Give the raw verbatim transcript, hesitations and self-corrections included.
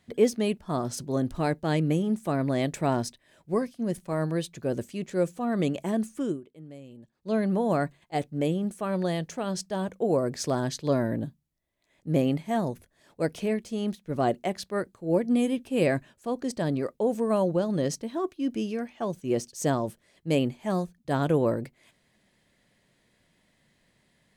is made possible in part by Maine Farmland Trust, working with farmers to grow the future of farming and food in Maine. Learn more at maine farmland trust dot org slash learn. Maine Health, where care teams provide expert, coordinated care focused on your overall wellness to help you be your healthiest self. maine health dot org.